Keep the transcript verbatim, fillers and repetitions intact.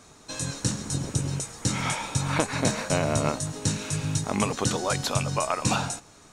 I'm gonna put the lights on the bottom.